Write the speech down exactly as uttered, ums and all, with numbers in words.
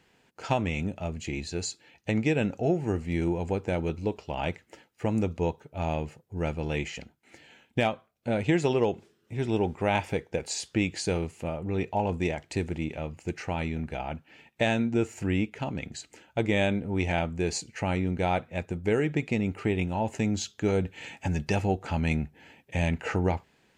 coming of Jesus and get an overview of what that would look like from the book of Revelation. Now, uh, here's a little here's a little graphic that speaks of uh, really all of the activity of the triune God and the three comings. Again, we have this triune God at the very beginning creating all things good, and the devil coming and corrupt